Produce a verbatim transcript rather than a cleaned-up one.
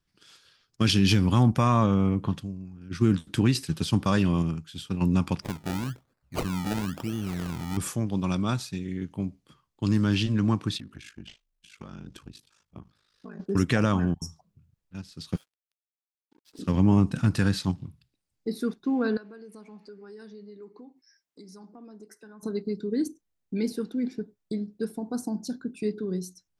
Moi, j'ai j'aime vraiment pas euh, quand on jouait le touriste. De toute façon, pareil, euh, que ce soit dans n'importe quel pays. J'aime bien un peu euh, me fondre dans la masse et qu'on qu'on imagine le moins possible que je, je sois un touriste. Enfin, Ouais, c'est pour le ça. cas là, on, là, ça serait, ça serait vraiment int- intéressant, quoi. Et surtout, euh, là-bas, les agences de voyage et les locaux, ils ont pas mal d'expérience avec les touristes, mais surtout, ils ne te font pas sentir que tu es touriste.